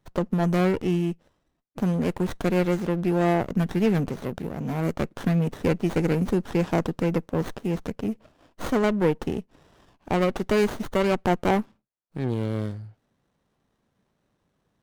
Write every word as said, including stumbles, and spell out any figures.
top model i tam jakąś karierę zrobiła, znaczy nie wiem, co zrobiła, no ale tak przynajmniej twierdzi za granicą i przyjechała tutaj do Polski, jest taki celebrity. Ale czy to jest historia Pata? Nie.